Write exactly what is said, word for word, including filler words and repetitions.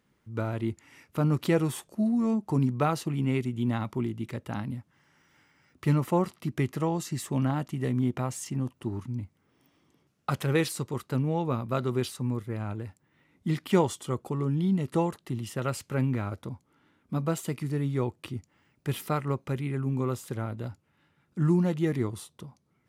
Bari fanno chiaroscuro con i basoli neri di Napoli e di Catania. Pianoforti petrosi suonati dai miei passi notturni. Attraverso Portanuova vado verso Monreale. Il chiostro a colonnine tortili sarà sprangato, ma basta chiudere gli occhi per farlo apparire lungo la strada. Luna di Ariosto.